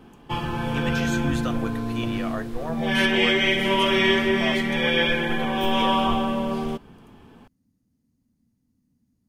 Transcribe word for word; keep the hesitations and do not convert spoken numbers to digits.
Images used on Wikipedia are normal stored in the repository of Wikipedia.